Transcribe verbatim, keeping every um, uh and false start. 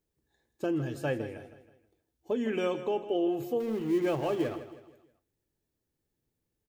真係犀利啊！可以掠過暴風雨嘅海洋。